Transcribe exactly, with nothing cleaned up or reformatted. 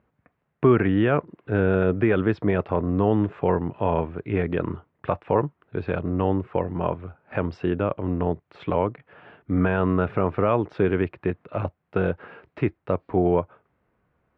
börja eh, delvis med att ha någon form av egen plattform. Det vill säga någon form av hemsida av något slag. Men framförallt så är det viktigt att eh, titta på